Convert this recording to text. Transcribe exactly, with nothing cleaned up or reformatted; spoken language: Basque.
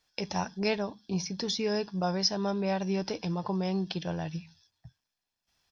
Eta, gero, instituzioek babesa eman behar diote emakumeen kirolari.